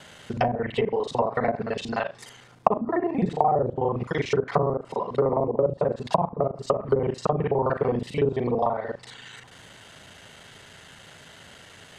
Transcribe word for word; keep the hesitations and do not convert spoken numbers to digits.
the battery cable as well. I forgot to mention that. Upgrading these wires will increase your current flow. Going on the website to talk about this upgrade, some people recommend fusing the wire.